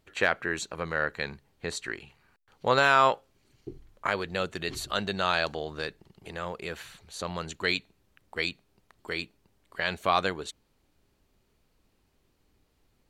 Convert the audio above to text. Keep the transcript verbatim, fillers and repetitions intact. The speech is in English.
chapters of American history. Well, now, I would note that it's undeniable that, you know, if someone's great, great, great grandfather was